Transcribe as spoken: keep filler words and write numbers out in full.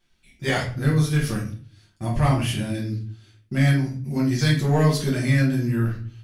Yeah, it was different. I promise you. And man, when you think the world's going to end and you're